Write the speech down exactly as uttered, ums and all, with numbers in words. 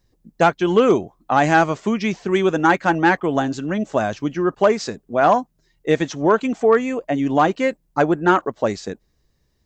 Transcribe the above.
Doctor Liu, I have a Fuji three with a Nikon macro lens and ring flash. Would you replace it? Well, if it's working for you and you like it, I would not replace it.